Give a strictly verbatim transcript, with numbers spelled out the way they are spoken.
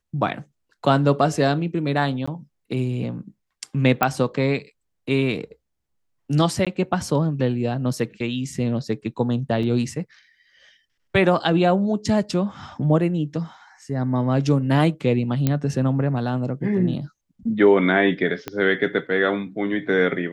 Bueno, cuando pasé a mi primer año, eh, me pasó que eh, no sé qué pasó en realidad, no sé qué hice, no sé qué comentario hice, pero había un muchacho, un morenito, se llamaba John Iker, imagínate ese nombre malandro que tenía. Yo, Niker, ese se ve que te pega un puño y te derriba.